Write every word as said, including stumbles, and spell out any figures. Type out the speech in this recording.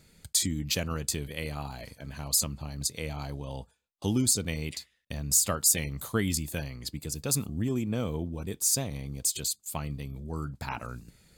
to generative A I and how sometimes A I will hallucinate and start saying crazy things because it doesn't really know what it's saying. It's just finding word pattern.